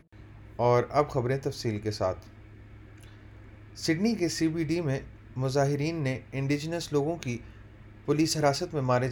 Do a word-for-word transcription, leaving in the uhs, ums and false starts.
और अब खबरें तफसील के साथ। सिडनी के सी बी डी में मुजाहिरीन ने इंडिजिनस लोगों की पुलिस हिरासत में मारे